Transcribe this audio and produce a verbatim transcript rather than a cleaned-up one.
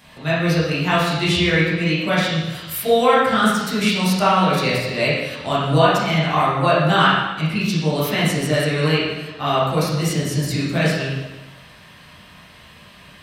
Members of the House Judiciary Committee questioned four constitutional scholars yesterday on what and are what not impeachable offenses as they relate, uh, of course, in this instance to President